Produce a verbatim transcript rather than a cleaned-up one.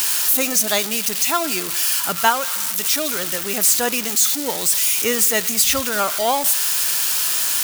things that I need to tell you about the children that we have studied in schools is that these children are all